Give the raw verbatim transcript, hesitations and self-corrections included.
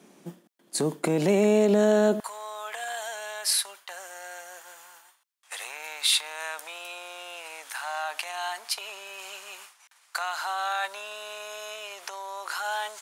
चुकलेलं code suit रेशमी धाग्यांची कहाणी दोघांची